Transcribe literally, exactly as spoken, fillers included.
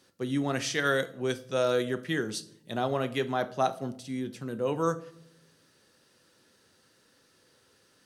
but you want to share it with uh, your peers, and I want to give my platform to you to turn it over.